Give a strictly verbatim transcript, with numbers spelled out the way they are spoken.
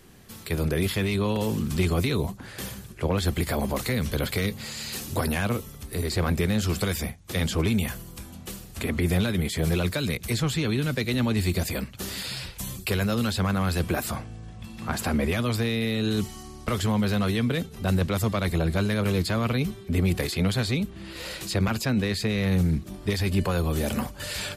que donde dije digo, digo Diego. Luego les explicamos por qué, pero es que Guañar eh, se mantiene en sus trece, en su línea, que piden la dimisión del alcalde. Eso sí, ha habido una pequeña modificación, que le han dado una semana más de plazo. Hasta mediados del próximo mes de noviembre dan de plazo para que el alcalde Gabriel Echavarri dimita, y si no es así, se marchan de ese, de ese equipo de gobierno.